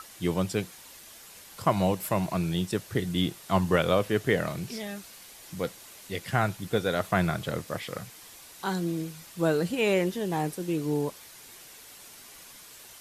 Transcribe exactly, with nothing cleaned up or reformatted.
you want to come out from underneath your, the umbrella of your parents. Yeah. But you can't because of that financial pressure. Um, well, here in Trinidad and Tobago,